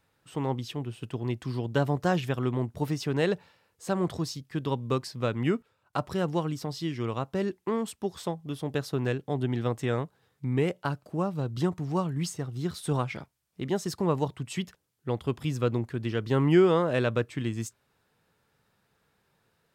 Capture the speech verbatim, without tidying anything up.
Son ambition de se tourner toujours davantage vers le monde professionnel, ça montre aussi que Dropbox va mieux, après avoir licencié, je le rappelle, onze pour cent de son personnel en deux mille vingt et un. Mais à quoi va bien pouvoir lui servir ce rachat ? Eh bien, c'est ce qu'on va voir tout de suite. L'entreprise va donc déjà bien mieux, hein, elle a battu les estimations.